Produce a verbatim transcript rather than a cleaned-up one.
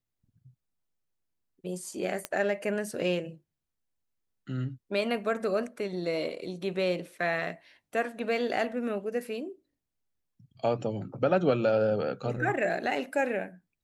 ماشي، اسألك انا سؤال. مم. بما انك برضو قلت ال- الجبال، فتعرف جبال الألب موجودة فين؟ اه طبعا، بلد ولا قارة؟ القارة، لا القارة.